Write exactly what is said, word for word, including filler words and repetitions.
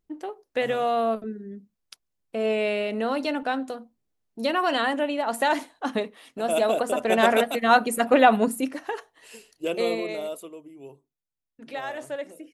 canto, Ajá. pero mm, eh, no, ya no canto. Ya no hago nada en realidad. O sea, a ver, no, sí hago cosas, pero nada relacionado quizás con la música. Ya no hago Eh, nada, solo vivo. claro, Nada. solo existo.